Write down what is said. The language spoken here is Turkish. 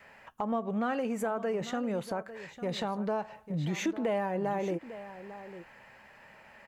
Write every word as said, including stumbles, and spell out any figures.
Ama bunlarla hizada yaşamıyorsak, yaşamda düşük değerlerle